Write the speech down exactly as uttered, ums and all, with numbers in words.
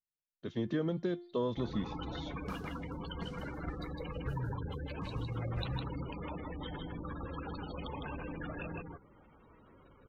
Definitivamente todos los ilícitos.